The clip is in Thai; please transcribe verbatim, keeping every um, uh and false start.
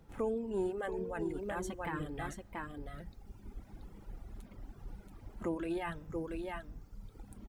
พรุ่งนี้มันวันหยุดราชการราชการนะรู้หรือยังรู้หรือยัง